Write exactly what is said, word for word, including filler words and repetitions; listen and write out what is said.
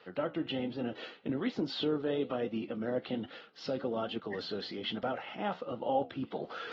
Doctor James, in a, in a recent survey by the American Psychological Association, about half of all people